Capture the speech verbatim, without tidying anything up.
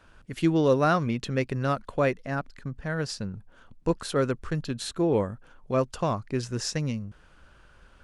If you will allow me to make a not quite apt comparison, books are the printed score, while talk is the singing.